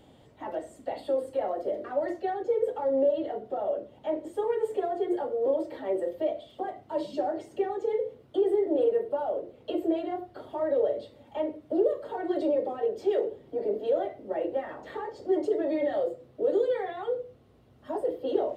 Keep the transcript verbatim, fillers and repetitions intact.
have a special skeleton. Our skeletons are made of bone, and so are the skeletons of most kinds of fish. But a shark skeleton isn't made of bone. It's made of cartilage. And you have cartilage in your body too. You can feel it right now. Touch the tip of your nose. Wiggle it around. How's it feel?